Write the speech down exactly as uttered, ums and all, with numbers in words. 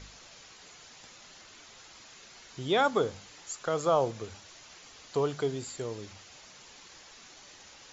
Я бы сказал бы, только веселый.